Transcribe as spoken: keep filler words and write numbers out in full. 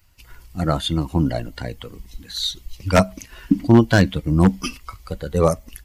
表すのが本来のタイトルですが、このタイトルの書き方では、